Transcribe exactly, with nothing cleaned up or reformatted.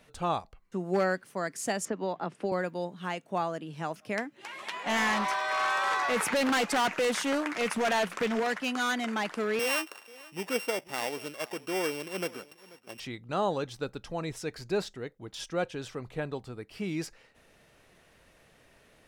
top to work for accessible, affordable, high-quality health care. And it's been my top issue. It's what I've been working on in my career. Mukasel Powell is an Ecuadorian immigrant. And she acknowledged that the twenty-sixth District, which stretches from Kendall to the Keys,